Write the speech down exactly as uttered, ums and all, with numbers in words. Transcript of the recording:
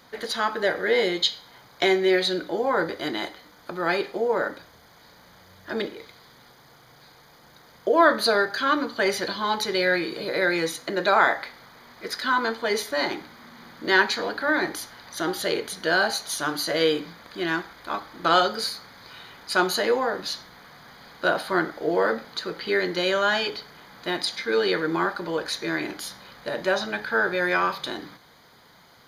at the top of that ridge, and there's an orb in it, a bright orb. I mean, orbs are commonplace at haunted area, areas in the dark. It's a commonplace thing, natural occurrence. Some say it's dust, some say, you know, bugs, some say orbs. But for an orb to appear in daylight, that's truly a remarkable experience that doesn't occur very often.